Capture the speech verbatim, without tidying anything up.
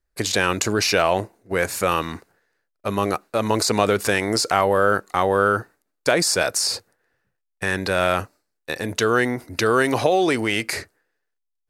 package down to Rochelle with, um, among among some other things, our our dice sets. And uh, and during during Holy Week,